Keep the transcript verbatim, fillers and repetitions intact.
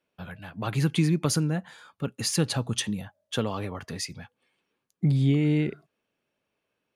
करना है। बाकी सब चीज़ें भी पसंद है, पर इससे अच्छा कुछ नहीं है। चलो आगे बढ़ते हैं इसी में। ये